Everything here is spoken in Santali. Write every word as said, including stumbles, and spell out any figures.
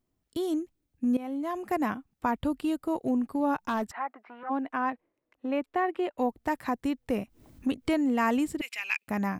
ᱤᱧ ᱧᱮᱞᱧᱟᱢ ᱠᱟᱱᱟ ᱯᱟᱴᱷᱚᱠᱤᱭᱟᱹ ᱠᱚ ᱩᱱᱠᱩᱣᱟᱜ ᱟᱡᱷᱟᱴ ᱡᱤᱭᱚᱱ ᱟᱨ ᱞᱮᱛᱟᱲᱜᱮ ᱚᱠᱛᱟ ᱠᱷᱟᱹᱛᱤᱨᱛᱮ ᱢᱤᱫᱴᱟᱝ ᱞᱟᱹᱞᱤᱥ ᱨᱮ ᱪᱟᱞᱟᱜ ᱠᱟᱱᱟ ᱾